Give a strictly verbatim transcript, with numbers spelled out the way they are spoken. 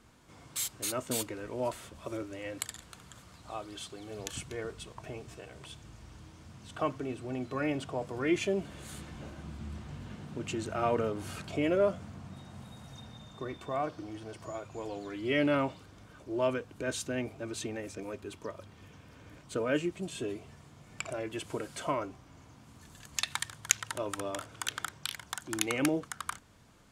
and nothing will get it off other than obviously mineral spirits or paint thinners. This company is Winning Brands Corporation, which is out of Canada. Great product. Been using this product well over a year now. Love it. Best thing. Never seen anything like this product. So as you can see, I just put a ton of uh, enamel